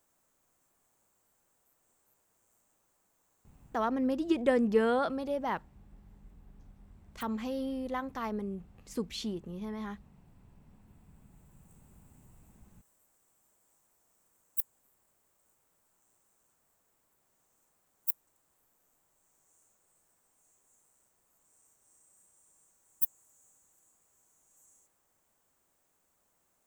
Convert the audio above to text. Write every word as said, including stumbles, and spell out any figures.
แต่ว่ามันไม่ได้เดินเยอะไม่ได้แบบทำให้ร่างกายมันสูบฉีดอย่างนี้ใช่ไหมคะ